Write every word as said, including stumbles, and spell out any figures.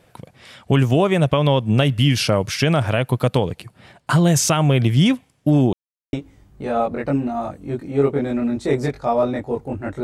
У Львові, напевно, найбільша община греко-католиків. Але саме Львів у Britain European union నుంచి exit కావాలని కోరుకుంటున్నట్లు